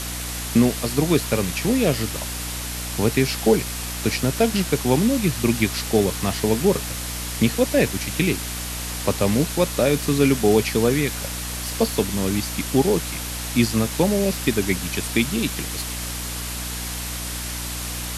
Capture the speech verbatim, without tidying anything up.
Ну, а с другой стороны, чего я ожидал? В этой школе, точно так же, как во многих других школах нашего города, не хватает учителей. Потому хватаются за любого человека, способного вести уроки и знакомого с педагогической деятельностью.